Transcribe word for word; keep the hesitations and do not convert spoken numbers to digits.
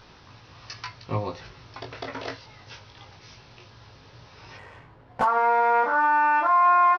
Вот.